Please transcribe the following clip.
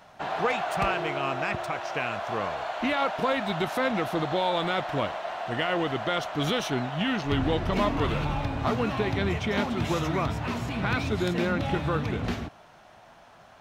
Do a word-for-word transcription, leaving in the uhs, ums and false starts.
Great timing on that touchdown throw. He outplayed the defender for the ball on that play. The guy with the best position usually will come up with it. I wouldn't take any chances with a run. Pass it in there and convert this.